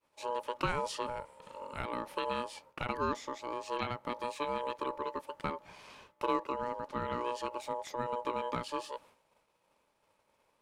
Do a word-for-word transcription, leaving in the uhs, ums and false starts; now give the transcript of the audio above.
significancia a los fines cargosos, es decir, a las pretensiones del Ministerio Público Fiscal, creo que hemos demostrado en la audiencia que son sumamente ventajosas.